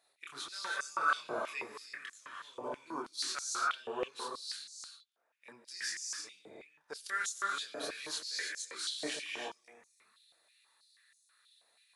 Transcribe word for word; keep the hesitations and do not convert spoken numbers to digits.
It was no other thing than good silent roasts, and dizzyingly, the first glimpse of his face was visual.